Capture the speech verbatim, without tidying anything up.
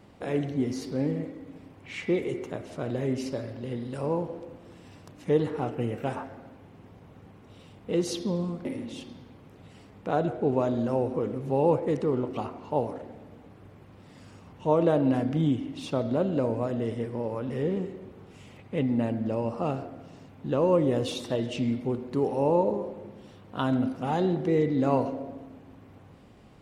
أي اسم شئت فليس لله في الحقيقة اسم اسم بل هو الله الواحد القهار. قال النبي صلى الله عليه وآله إن الله لا يستجيب الدعاء عن قلب الله